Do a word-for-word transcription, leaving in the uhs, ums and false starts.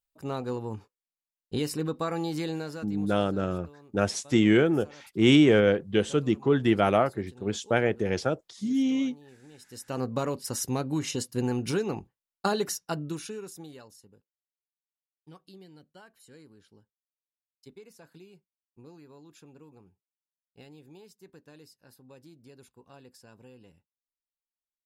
на голову. Если бы пару недель назад ему dans, dans, dans Cité une, et euh, de ça découlent des valeurs que j'ai trouvées super intéressantes qui... вместе станут бороться с могущественным джинном, Алекс от души рассмеялся бы. Но именно так все и вышло. Теперь Сахли был его лучшим другом, и они вместе пытались освободить дедушку Алекса Аврелия.